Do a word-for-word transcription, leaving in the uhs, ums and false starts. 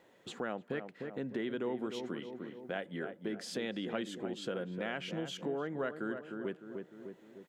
round pick, and David Overstreet. That year, Big Sandy High School set a national scoring record with